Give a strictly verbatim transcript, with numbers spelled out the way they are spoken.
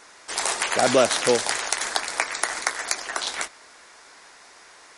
God bless, Cole.